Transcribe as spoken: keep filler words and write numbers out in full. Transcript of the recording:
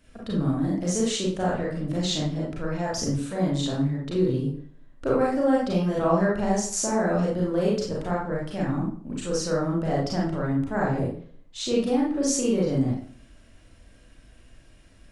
a moment as if she thought her confession had perhaps infringed on her duty, but recollecting that all her past sorrow had been laid to the proper account, which was her own bad temper and pride, she again proceeded in it.